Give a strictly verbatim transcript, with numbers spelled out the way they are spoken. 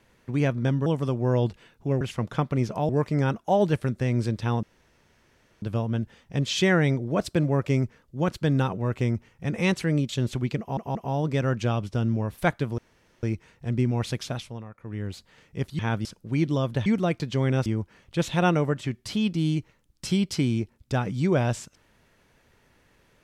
We have members all over the world who are from companies all working on all different things in talent development and sharing what's been working, what's been not working, and answering each and so we can all, all, all get our jobs done more effectively and be more successful in our careers. If you have these, we'd love to. If you'd like to join us, you just head on over to t d t t dot u s